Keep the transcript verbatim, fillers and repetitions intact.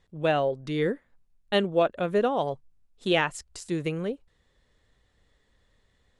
"Well, dear, and what of it all?" he asked soothingly.